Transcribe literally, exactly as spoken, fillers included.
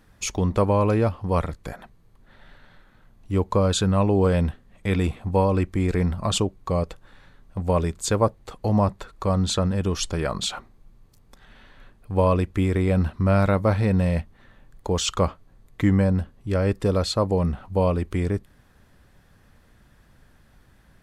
eduskuntavaaleja varten. Jokaisen alueen eli vaalipiirin asukkaat valitsevat omat kansanedustajansa. Vaalipiirien määrä vähenee, koska Kymen ja Etelä-Savon vaalipiirit